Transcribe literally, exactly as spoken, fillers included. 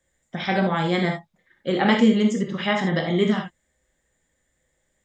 في حاجه معينه، الاماكن اللي انت بتروحيها فانا بقلدها